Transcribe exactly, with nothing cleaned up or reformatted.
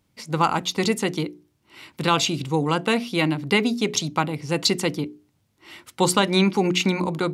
z čtyřiceti dvou. V dalších dvou letech jen v devíti případech ze třiceti. V posledním funkčním období